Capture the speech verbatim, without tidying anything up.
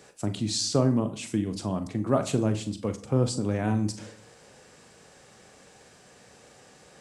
Thank you so much for your time. Congratulations, both personally and